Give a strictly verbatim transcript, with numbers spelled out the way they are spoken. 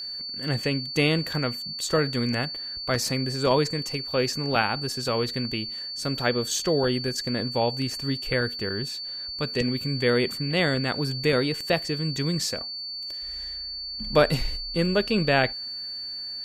And I think Dan kind of started doing that by saying this is always going to take place in the lab. This is always going to be some type of story that's going to involve these three characters. But then we can vary it from there, and that was very effective in doing so. But in looking back,